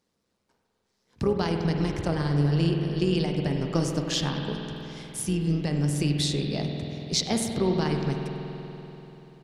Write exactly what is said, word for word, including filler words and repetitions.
Próbáljuk meg megtalálni a lé- lélekben a gazdagságot, szívünkben a szépséget, és ezt próbáljuk meg